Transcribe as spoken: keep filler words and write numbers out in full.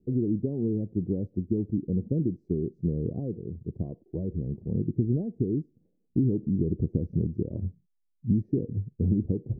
argue that we don't really have to address the guilty and offended scenario either, the top right-hand corner, because in that case, we hope you go to professional jail. You should, and we hope that